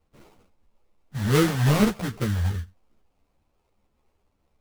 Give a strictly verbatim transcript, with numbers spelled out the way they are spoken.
Без маркетингу